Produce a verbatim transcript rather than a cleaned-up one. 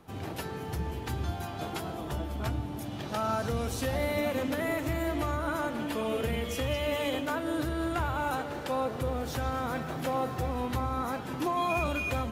আরশের মেহমান করেছেন আল্লাহ, কত শান কত মান মোর